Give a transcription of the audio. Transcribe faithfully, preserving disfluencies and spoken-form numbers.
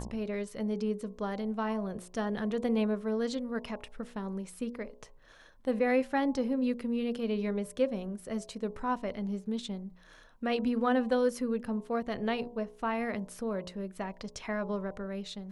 participators in the deeds of blood and violence done under the name of religion were kept profoundly secret. The very friend to whom you communicated your misgivings as to the prophet and his mission might be one of those who would come forth at night with fire and sword to exact a terrible reparation.